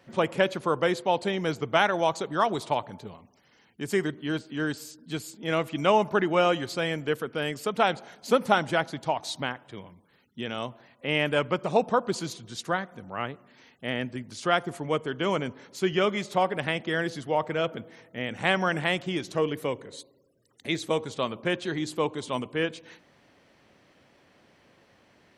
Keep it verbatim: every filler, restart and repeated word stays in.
play catcher for a baseball team, as the batter walks up, you're always talking to him. It's either you're you're just, you know, if you know him pretty well, you're saying different things. Sometimes sometimes you actually talk smack to him, you know. And uh, but the whole purpose is to distract them, right? And to distract them from what they're doing. And so Yogi's talking to Hank Aaron as he's walking up, and, and hammering Hank, he is totally focused. He's focused on the pitcher. He's focused on the pitch.